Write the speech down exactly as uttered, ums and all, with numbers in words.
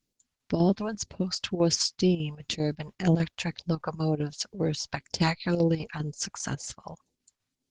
Baldwin's post-war steam turbine electric locomotives were spectacularly unsuccessful.